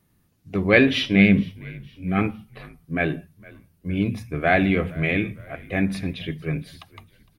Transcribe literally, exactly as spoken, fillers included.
The Welsh name Nantmel means "the valley of Mael", a tenth century prince.